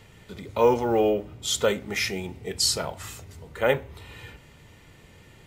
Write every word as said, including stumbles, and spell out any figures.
to the overall state machine itself. Okay?